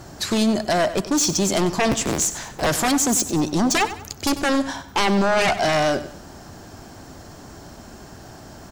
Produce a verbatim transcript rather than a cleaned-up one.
between uh, ethnicities and countries. Uh, for instance, in India, people are more uh,